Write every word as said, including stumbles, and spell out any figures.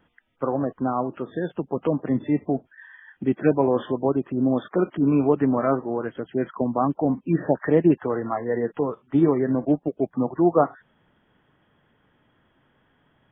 promet na autocestu. Po tom principu bi trebalo osloboditi most Krki. Mi vodimo razgovore sa Svjetskom bankom i sa kreditorima, jer je to dio jednog ukupnog duga.